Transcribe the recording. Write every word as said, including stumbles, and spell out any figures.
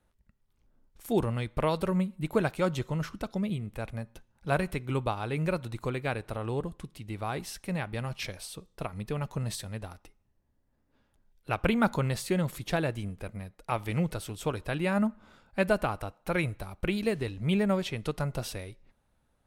Furono i prodromi di quella che oggi è conosciuta come Internet, la rete globale in grado di collegare tra loro tutti i device che ne abbiano accesso tramite una connessione dati. La prima connessione ufficiale ad Internet avvenuta sul suolo italiano è datata trenta aprile del millenovecentottantasei.